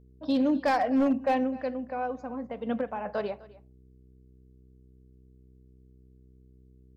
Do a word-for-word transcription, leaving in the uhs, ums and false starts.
aquí nunca, nunca, nunca, nunca usamos el término preparatoria.